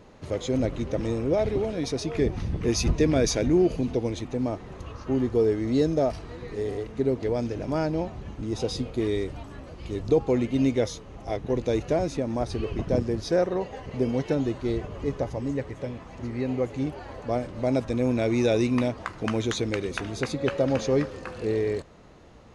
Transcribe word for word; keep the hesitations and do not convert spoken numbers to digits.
Facción aquí también en el barrio, bueno, y es así que el sistema de salud junto con el sistema público de vivienda eh, creo que van de la mano, y es así que, que dos policlínicas a corta distancia, más el Hospital del Cerro, demuestran de que estas familias que están viviendo aquí van, van a tener una vida digna como ellos se merecen. Y es así que estamos hoy... Eh,